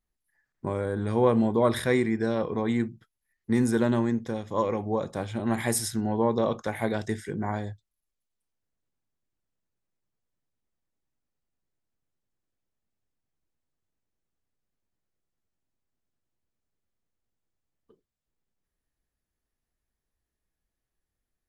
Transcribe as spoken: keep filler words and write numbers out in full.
اللي هو الموضوع الخيري ده قريب، ننزل انا وانت في اقرب وقت، عشان انا حاسس الموضوع ده اكتر حاجة هتفرق معايا.